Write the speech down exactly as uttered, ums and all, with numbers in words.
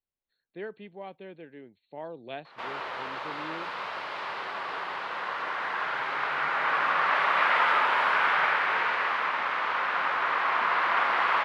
There are people out there that are doing far less worse things than you.